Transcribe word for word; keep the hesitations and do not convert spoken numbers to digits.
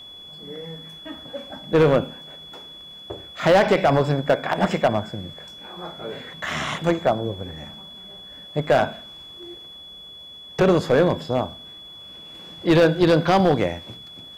예. 여러분, 하얗게 까먹습니까? 까맣게 까먹습니까? 까맣게 까먹어버려요. 그러니까, 들어도 소용없어. 이런, 이런 감옥에